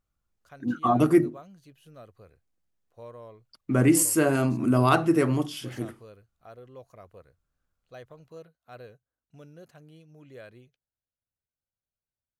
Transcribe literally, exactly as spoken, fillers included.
खान्थिया اعتقد गोबां जिब-जुनारफोर, भरल, باريس खरगोश آم، لو मोसाफोर, عدت هيبقى ماتش حلو. मोसाफोर आरो लख्राफोर, लाइफांफोर आरो मोननो थाङि मुलियारि